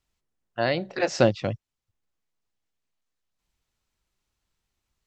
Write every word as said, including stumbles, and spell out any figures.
É interessante, velho.